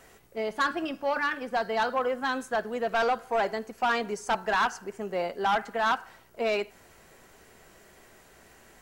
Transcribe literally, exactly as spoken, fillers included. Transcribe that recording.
Uh, something important is that the algorithms that we developed for identifying these subgraphs within the large graph uh,